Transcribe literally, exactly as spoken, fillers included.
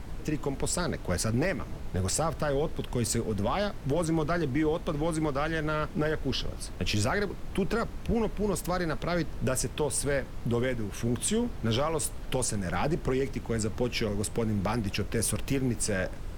tri kompostane koje sad nemamo, nego sav taj otpad koji se odvaja, vozimo dalje, bio otpad, vozimo dalje na, na Jakuševac. Znači Zagreb, tu treba puno, puno stvari napraviti da se to sve dovede u funkciju. Nažalost, to se ne radi. Projekti koje je započeo gospodin Bandić od te sortirnice